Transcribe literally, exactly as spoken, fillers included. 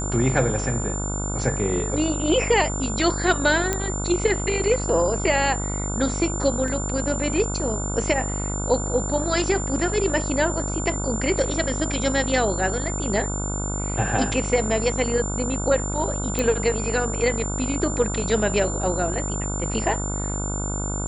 tu hija adolescente. O sea que... Mi hija, y yo jamás quise hacer eso. O sea, no sé cómo lo puedo haber hecho. O sea, o, o cómo ella pudo haber imaginado algo así tan concreto. Ella pensó que yo me había ahogado en la tina. Ajá. Y que se me había salido de mi cuerpo y que lo que había llegado era mi espíritu porque yo me había ahogado en la tina. ¿Te fijas?